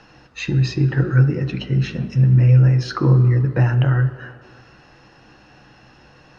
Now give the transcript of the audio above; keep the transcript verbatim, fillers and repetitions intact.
She received her early education in a Malay school near the Bandar.